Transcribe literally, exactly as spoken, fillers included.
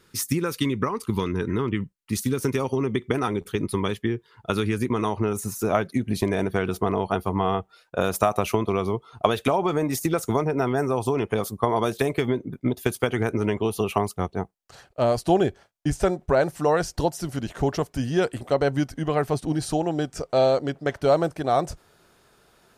Steelers gegen die Browns gewonnen hätten. Ne? Und die, die Steelers sind ja auch ohne Big Ben angetreten zum Beispiel. Also hier sieht man auch, ne, das ist halt üblich in der N F L, dass man auch einfach mal äh, Starter schont oder so. Aber ich glaube, wenn die Steelers gewonnen hätten, dann wären sie auch so in die Playoffs gekommen. Aber ich denke, mit, mit Fitzpatrick hätten sie eine größere Chance gehabt, ja. Uh, Stoney, ist dann Brian Flores trotzdem für dich Coach of the Year? Ich glaube, er wird überall fast unisono mit, uh, mit McDermott genannt.